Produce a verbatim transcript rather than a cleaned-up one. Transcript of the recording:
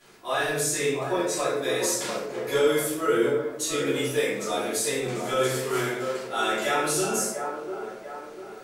I have seen points like this go through too many things. I have seen them go through uh, gambesons,